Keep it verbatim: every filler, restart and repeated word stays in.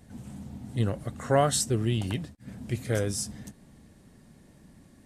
you know, across the reed, because